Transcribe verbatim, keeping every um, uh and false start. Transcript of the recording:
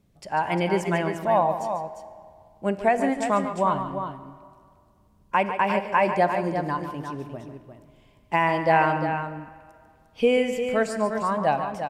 uh, and it is my own fault. When President Trump won, I, I, had, I definitely did not think he would win. And um, his personal conduct